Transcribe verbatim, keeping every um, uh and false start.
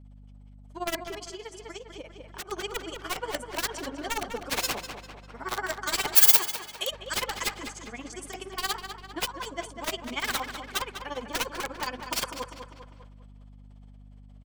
For Kimishita's free kick, unbelievably, Aiba has gone to the middle of the goal. Grr, Aiba! Ain't Aiba acting strange the second half? Not only this right now, he got a yellow card without impossible.